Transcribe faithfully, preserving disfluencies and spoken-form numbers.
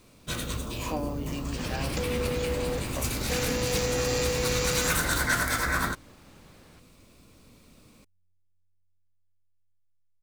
Falling down